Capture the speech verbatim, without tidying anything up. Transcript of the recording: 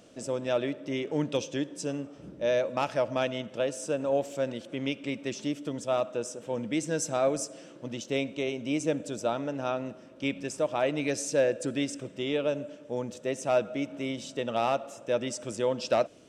Sonja Lüthi unterstützen, äh, mache auch meine Interessen offen. Ich bin Mitglied des Stiftungsrates von Business House und ich denke, in diesem Zusammenhang gibt es doch einiges äh, zu diskutieren und deshalb bitte ich den Rat der Diskussion statt.